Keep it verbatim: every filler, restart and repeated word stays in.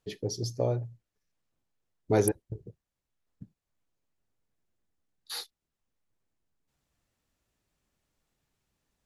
com essa história. Mas é,